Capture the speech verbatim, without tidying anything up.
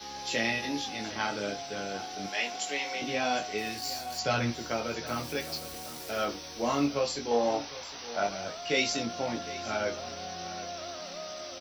change in how the, the, the mainstream media is starting to cover the conflict. Uh, one possible uh, case in point uh,